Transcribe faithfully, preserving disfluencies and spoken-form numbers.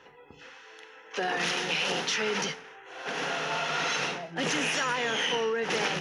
Burning hatred. A desire for revenge.